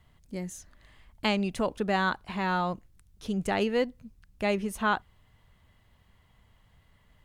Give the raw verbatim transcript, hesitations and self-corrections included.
Yes. And you talked about how King David gave his heart